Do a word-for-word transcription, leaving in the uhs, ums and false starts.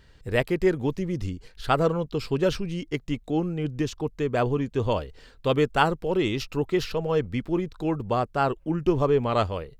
র‍্যাকেটের গতিবিধি সাধারণত সোজাসুজি একটি কোণ নির্দেশ করতে ব্যবহৃত হয়, তবে তারপরে স্ট্রোকের সময় বিপরীত কোর্ট বা তার উল্টোভাবে মারা হয়।